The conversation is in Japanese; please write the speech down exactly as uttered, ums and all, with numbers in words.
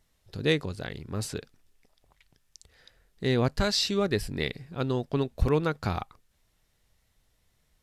ことでございます。えー、私はですね、あのこのコロナ禍